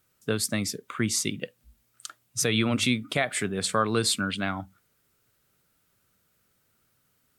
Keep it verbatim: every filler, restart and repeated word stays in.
those things that precede it. So you want you to capture this for our listeners now.